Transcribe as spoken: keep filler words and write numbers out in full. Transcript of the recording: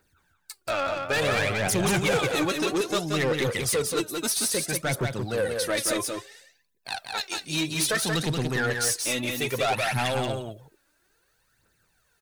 Uh, but anyway, yeah. So with, yeah, with, the, with the lyrics, okay, so, so let's, let's just take this back with the lyrics, right? So, so uh, you, you start to look at the lyrics and you think about how